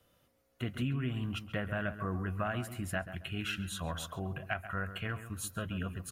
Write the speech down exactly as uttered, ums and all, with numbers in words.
The deranged developer revised his application source code after a careful study of its